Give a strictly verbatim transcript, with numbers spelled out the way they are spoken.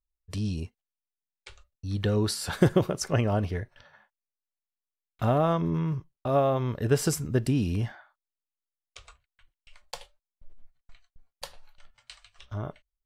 D. Eidos. What's going on here? Um, um, this isn't the D. Uh,